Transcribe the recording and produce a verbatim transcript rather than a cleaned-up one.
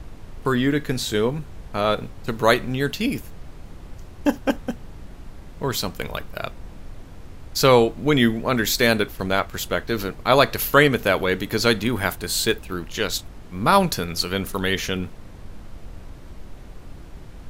for you to consume uh, to brighten your teeth. Or something like that. So when you understand it from that perspective, and I like to frame it that way because I do have to sit through just mountains of information.